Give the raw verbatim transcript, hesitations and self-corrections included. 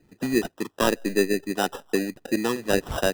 Se expressar-se das atividades de saúde, se não vai ficar